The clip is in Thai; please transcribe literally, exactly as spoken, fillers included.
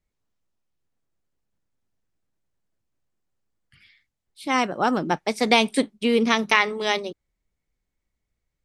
ใช่แบบว่าเหมือนแบบไปแสดงจุดยืนทางการเมืองอย่าง